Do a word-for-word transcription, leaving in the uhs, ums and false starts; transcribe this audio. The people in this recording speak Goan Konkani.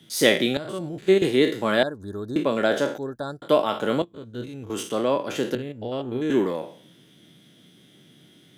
सेटिंगाचो मुखेल हेत म्हळ्यार विरोधी पंगडाच्या कोर्टांत तो आक्रमक पद्दतीन घुसतलो अशे तरेन बॉल वयर उडोवप.